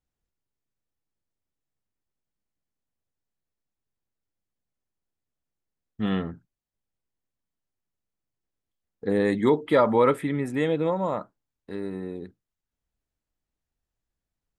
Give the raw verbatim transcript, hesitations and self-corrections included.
Hmm. Ee, yok ya, bu ara film izleyemedim ama e,